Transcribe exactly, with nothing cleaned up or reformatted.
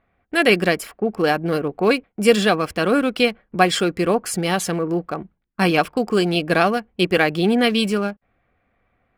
Надо играть в куклы одной рукой, держа во второй руке большой пирог с мясом и луком. А я в куклы не играла и пироги ненавидела.